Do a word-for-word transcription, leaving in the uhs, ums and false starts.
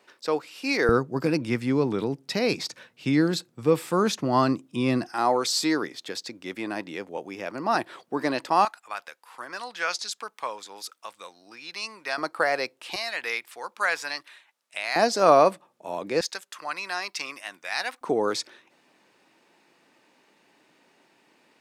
So here, we're going to give you a little taste. Here's the first one in our series, just to give you an idea of what we have in mind. We're going to talk about the criminal justice proposals of the leading Democratic candidate for president as of August of twenty nineteen, and that, of course,